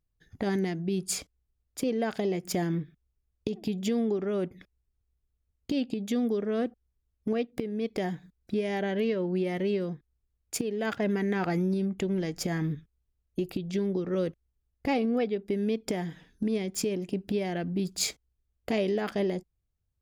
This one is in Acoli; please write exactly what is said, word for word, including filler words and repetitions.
ton abic ci ilokke lacam i Kijungu road ki i Kijungu road ngwec pi mita pyeraryo wiye aryo ci ilokke manok anyim tung lacam i Kijungu road ka ingweco pi mita mia acel ki pyerabic ka ilokke